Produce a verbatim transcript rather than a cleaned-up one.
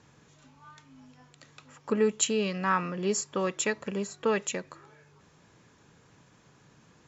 включи нам листочек листочек